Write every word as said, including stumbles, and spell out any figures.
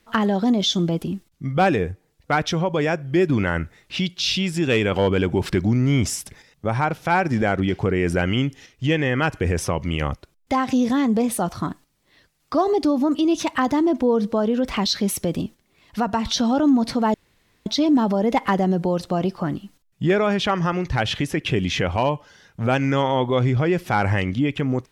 علاقه نشون بدیم. بله، بچه ها باید بدونن هیچ چیزی غیر قابل گفتگو نیست و هر فردی در روی کره زمین یه نعمت به حساب میاد. دقیقاً بهزاد خان. گام دوم اینه که عدم بردباری رو تشخیص بدیم و بچه ها رو متوجه موارد عدم بردباری کنیم. یه راهش هم همون تشخیص کلیشه ها و ناآگاهی های فرهنگیه که